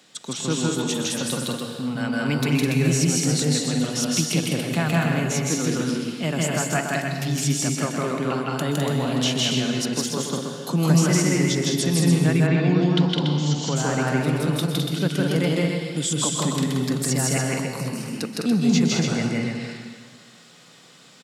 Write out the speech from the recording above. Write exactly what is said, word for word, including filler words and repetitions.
Scorso c'era stato un momento di grandissima tensione quando la speaker canadese era stata in visita proprio a Taiwan e ci aveva risposto con una serie di esercitazioni militari molto muscolari che avevano fatto addirittura tenere lo scoppio di un potenziale conflitto. Invece Biden